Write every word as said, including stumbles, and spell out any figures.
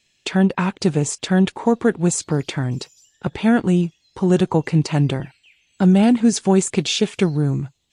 turned activist turned corporate whisperer turned, apparently, political contender. A man whose voice could shift a room,